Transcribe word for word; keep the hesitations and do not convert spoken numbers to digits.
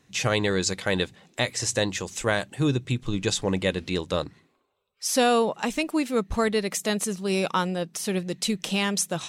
China as a kind of existential threat? Who are the people who just want to get a deal done? So I think we've reported extensively on the sort of the two camps, the